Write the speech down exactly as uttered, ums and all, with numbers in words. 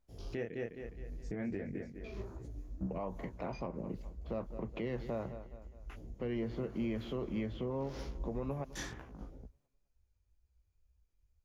Bien, bien, bien, bien. Sí me entiendes. Wow, qué estafa, bro. O sea, ¿por qué? O sea, pero y eso, y eso, y eso, ¿cómo nos